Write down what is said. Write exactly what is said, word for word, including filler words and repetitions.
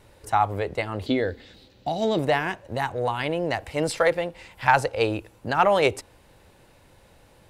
Top of it down here. All of that, that lining, that pinstriping, has a not only a